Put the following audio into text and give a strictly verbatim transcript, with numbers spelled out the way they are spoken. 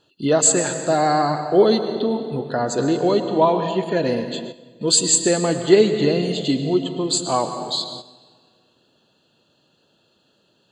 e acertar oito, no caso ali, oito alvos diferentes, no sistema J-Gens de múltiplos alvos.